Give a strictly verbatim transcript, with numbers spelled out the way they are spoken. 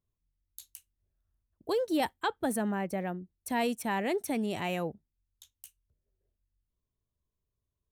Ƙungiyar Abba Zamadaram ta yi taronta ne a yau.